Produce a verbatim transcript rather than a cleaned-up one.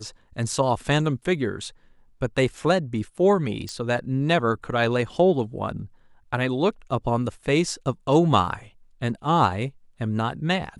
and saw phantom figures, but they fled before me, so that never could I lay hold of one. And I looked upon the face of Omai, and I am not mad.